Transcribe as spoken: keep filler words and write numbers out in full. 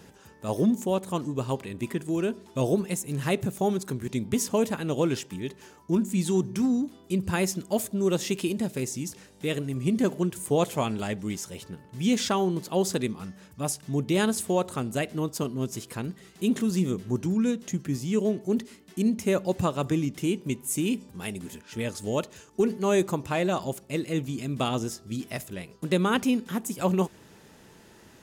warum Fortran überhaupt entwickelt wurde, warum es in High-Performance Computing bis heute eine Rolle spielt und wieso du in Python oft nur das schicke Interface siehst, während im Hintergrund Fortran-Libraries rechnen. Wir schauen uns außerdem an, was modernes Fortran seit neunzehnhundertneunzig kann, inklusive Module, Typisierung und Interoperabilität mit C, meine Güte, schweres Wort, und neue Compiler auf L L V M-Basis wie F lang. Und der Martin hat sich auch noch